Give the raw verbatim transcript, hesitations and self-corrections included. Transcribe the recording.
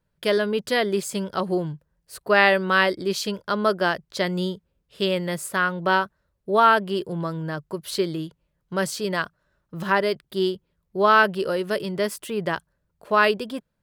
kilometre ꯂꯤꯁꯤꯡ ꯑꯍꯨꯝ, square mile ꯂꯤꯁꯤꯡ ꯑꯃꯒ ꯆꯟꯅꯤ ꯍꯦꯟꯅ ꯁꯥꯡꯕ ꯋꯥꯒꯤ ꯎꯃꯪꯅ ꯀꯨꯞꯁꯤꯜꯂꯤ, ꯃꯁꯤꯅ ꯚꯥꯔꯠꯀꯤ ꯋꯥꯒꯤ ꯑꯣꯏꯕ ꯏꯟꯗꯁꯇ꯭ꯔꯤꯗ ꯈ꯭ꯋꯥꯏꯗꯒꯤ